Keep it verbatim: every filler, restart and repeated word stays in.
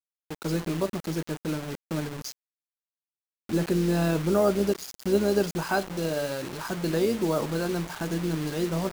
وكذلك البطن وكذلك الكلى بس. لكن بنقعد ندرس فضلنا ندرس لحد لحد العيد، وبدأنا امتحاناتنا من العيد اهو